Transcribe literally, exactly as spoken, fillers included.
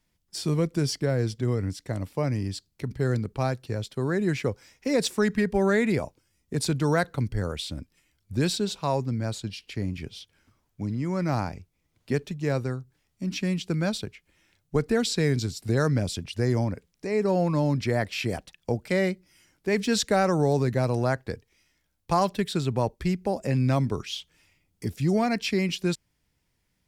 So what this guy is doing, it's kind of funny, he's comparing the podcast to a radio show. Hey, it's Free People Radio. It's a direct comparison. This is how the message changes. When you and I get together and change the message. What they're saying is it's their message. They own it. They don't own jack shit, okay? They've just got a role. They got elected. Politics is about people and numbers. If you want to change this,